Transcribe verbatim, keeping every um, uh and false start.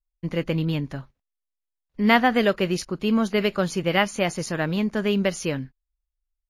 Entretenimiento. Nada de lo que discutimos debe considerarse asesoramiento de inversión.